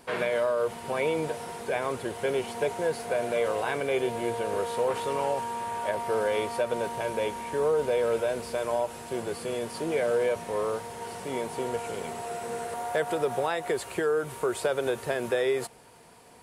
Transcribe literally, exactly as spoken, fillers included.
When they are planed down to finished thickness, then they are laminated using resorcinol. After a seven to ten day cure, they are then sent off to the C N C area for C N C machining. After the blank is cured for seven to ten days,